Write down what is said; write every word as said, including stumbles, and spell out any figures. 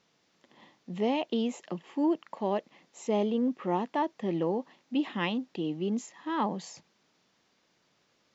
there is a food court selling Prata Telur behind Devin's house.